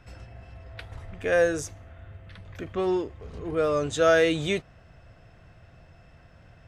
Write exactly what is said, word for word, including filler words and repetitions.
because people will enjoy YouTube.